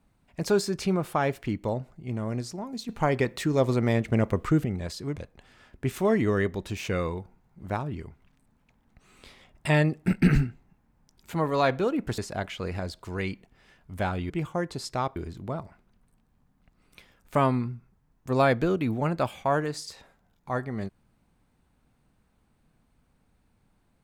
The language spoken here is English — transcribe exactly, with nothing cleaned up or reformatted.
And so it's a team of five people, you know, and as long as you probably get two levels of management up approving this, it would be before you were able to show value. And from a reliability perspective, this actually has great value. It'd be hard to stop you as well. From reliability, one of the hardest arguments